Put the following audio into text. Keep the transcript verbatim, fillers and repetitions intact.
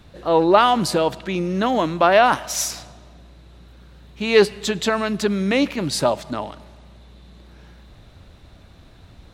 allow himself to be known by us. He is determined to make himself known.